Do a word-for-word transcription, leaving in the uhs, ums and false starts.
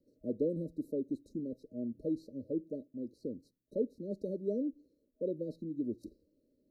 I don't have to focus too much on pace. I hope that makes sense. Coach, nice to have you on. What advice can you give us?